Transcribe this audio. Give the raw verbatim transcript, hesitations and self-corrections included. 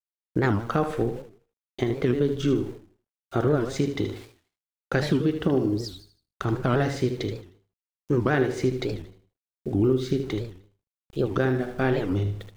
Nam kafu Entebbe Zoo, Arua City, Kasubi Tombs, Kampala City, Mbale City, Gulu City, Uganda Parliament.